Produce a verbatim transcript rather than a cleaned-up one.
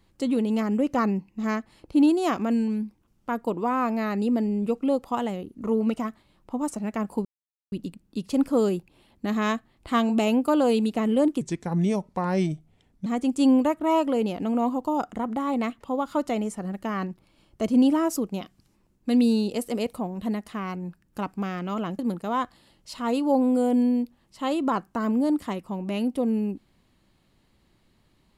จะอยู่ในงานด้วยกันนะคะทีนี้เนี่ยมันปรากฏว่างานนี้มันยกเลิกเพราะอะไรรู้ไหมคะเพราะว่าสถานการณ์โควิดอีกอีกเช่นเคยนะคะทางแบงก์ก็เลยมีการเลื่อนกิจกรรมนี้ออกไปนะคะจริงๆแรกๆเลยเนี่ยน้องๆเขาก็รับได้นะเพราะว่าเข้าใจในสถานการณ์แต่ทีนี้ล่าสุดเนี่ยมันมี เอส เอ็ม เอส ของธนาคารกลับมาเนาะหลังจากเหมือนกับว่าใช้วงเงินใช้บัตรตามเงื่อนไขของแบงก์จน